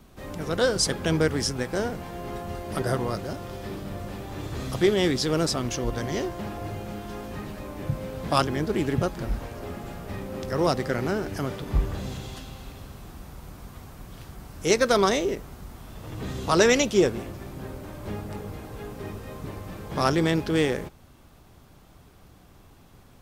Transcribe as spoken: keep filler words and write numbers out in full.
එතකොට සෙප්තැම්බර් විසි දෙක අඟහරුවාදා අපි මේ විසිවන සංශෝධනය පාර්ලිමේන්තුවට ඉදිරිපත් කරනවා. ගරු අධිකරණ ඇමතුමා. ඒක තමයි පළවෙනි කියවීම. පාර්ලිමේන්තුවේ